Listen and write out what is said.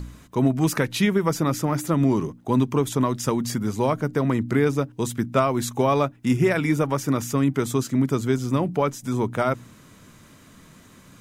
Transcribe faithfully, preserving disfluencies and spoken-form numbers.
como busca ativa e vacinação extramuro, quando o profissional de saúde se desloca até uma empresa, hospital, escola e realiza a vacinação em pessoas que muitas vezes não podem se deslocar.